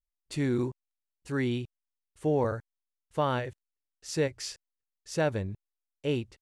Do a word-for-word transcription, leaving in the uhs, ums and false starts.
two, three, four, five, six, seven, eight,